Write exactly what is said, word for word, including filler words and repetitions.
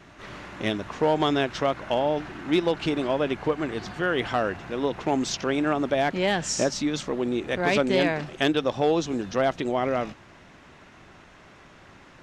And the chrome on that truck, all relocating all that equipment, it's very hard. That little chrome strainer on the back. Yes. That's used for when you, that right goes on there. the end, end of the hose when you're drafting water out of